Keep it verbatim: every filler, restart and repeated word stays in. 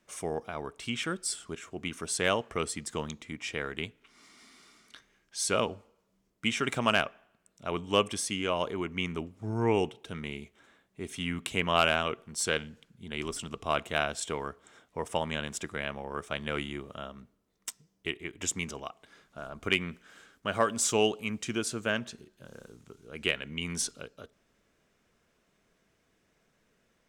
for our t-shirts, which will be for sale, proceeds going to charity. So be sure to come on out. I would love to see y'all. It would mean the world to me if you came on out and said, you know, you listen to the podcast or or follow me on Instagram, or if I know you. Um, it, it just means a lot. Uh, I'm putting my heart and soul into this event. Uh, again, it means a, a